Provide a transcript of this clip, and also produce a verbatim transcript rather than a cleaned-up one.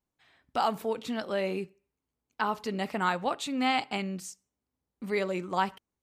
But unfortunately, after Nick and I watching that and really like